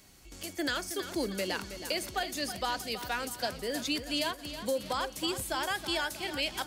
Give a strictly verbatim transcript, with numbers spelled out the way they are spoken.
कितना सुकून मिला। इस पर जिस बात ने फैंस का दिल जीत लिया वो बात थी सारा की आखिर में